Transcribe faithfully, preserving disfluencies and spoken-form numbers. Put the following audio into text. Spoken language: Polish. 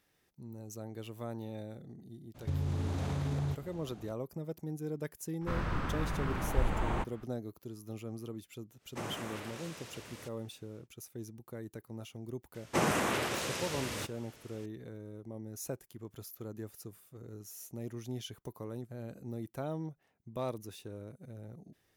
zaangażowanie i, i taki trochę może dialog nawet międzyredakcyjny. Częścią researchu drobnego, który zdążyłem zrobić przed, przed naszą rozmową, to przeklikałem się przez Facebooka i taką naszą grupkę stopową dzisiaj, na której y, mamy setki po prostu radiowców y, z najróżniejszych pokoleń. E, no i tam bardzo się y,